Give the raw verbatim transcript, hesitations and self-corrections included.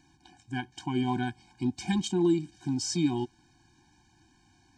that Toyota intentionally concealed